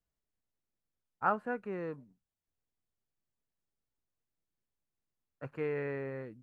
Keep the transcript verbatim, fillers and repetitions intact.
Ah, o sea que es que